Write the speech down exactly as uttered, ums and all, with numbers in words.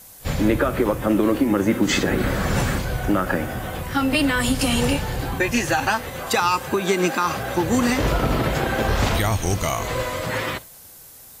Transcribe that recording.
निकाह के वक्त हम दोनों की मर्जी पूछी जाएगी, ना कहेंगे। हम भी ना ही कहेंगे। बेटी ज़हरा, क्या आपको ये निकाह कबूल है? क्या होगा?